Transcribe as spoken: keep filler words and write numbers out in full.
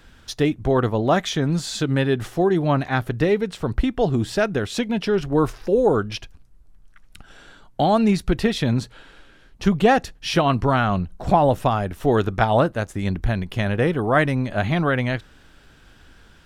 State Board of Elections submitted forty-one affidavits from people who said their signatures were forged on these petitions to get Sean Brown qualified for the ballot. That's the independent candidate, a writing, a handwriting ex-